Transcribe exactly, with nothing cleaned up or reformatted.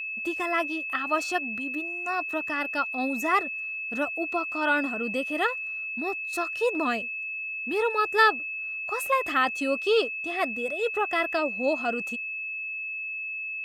तीका लागि आवश्यक विभिन्न प्रकारका औजार र उपकरणहरू देखेर म चकित भएँ। मेरो मतलब, कसलाई थाहा थियो कि त्यहाँ धेरै प्रकारका होहरू थिए?